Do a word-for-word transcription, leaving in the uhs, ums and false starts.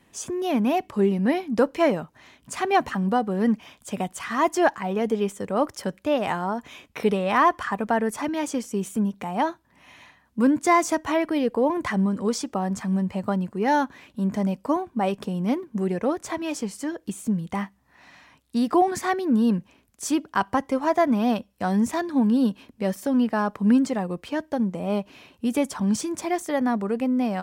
신예은의 볼륨을 높여요. 참여 방법은 제가 자주 알려드릴수록 좋대요. 그래야 바로바로 참여하실 수 있으니까요. 문자 샵 팔구일공, 단문 오십 원, 장문 백 원이고요. 인터넷 콩, 마이케이는 무료로 참여하실 수 있습니다. 이공삼이 님, 집 아파트 화단에 연산홍이 몇 송이가 봄인 줄 알고 피었던데 이제 정신 차렸으려나 모르겠네요.